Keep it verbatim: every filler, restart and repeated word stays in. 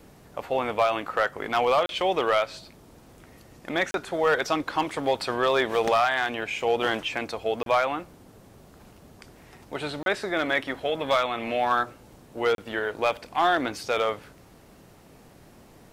of holding the violin correctly. Now without a shoulder rest, it makes it to where it's uncomfortable to really rely on your shoulder and chin to hold the violin, which is basically going to make you hold the violin more with your left arm instead of